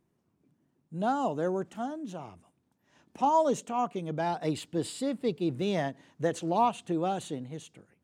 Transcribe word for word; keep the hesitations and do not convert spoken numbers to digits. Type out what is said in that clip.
No, there were tons of them. Paul is talking about a specific event that's lost to us in history.